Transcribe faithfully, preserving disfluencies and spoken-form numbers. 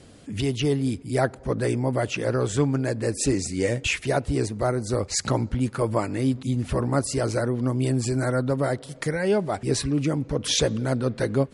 wiedzieli, jak podejmować rozumne decyzje. Świat jest bardzo skomplikowany i informacja zarówno międzynarodowa, jak i krajowa jest ludziom potrzebna do tego,